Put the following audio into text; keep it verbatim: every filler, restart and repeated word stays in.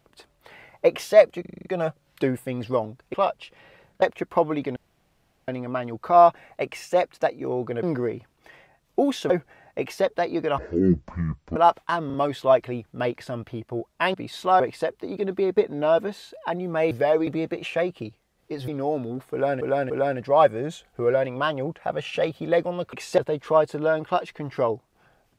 Except you're going to do things wrong. Clutch, except you're probably going to be running a manual car, except that you're going to be angry. Also, except that you're going to hold people up and most likely make some people angry. Slow, except that you're going to be a bit nervous and you may very be a bit shaky. It's really normal for learner, learner, learner drivers who are learning manual to have a shaky leg on the clutch, except they try to learn clutch control.